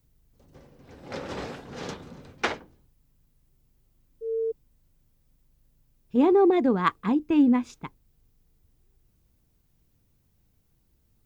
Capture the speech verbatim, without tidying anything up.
部屋の窓は開いていました。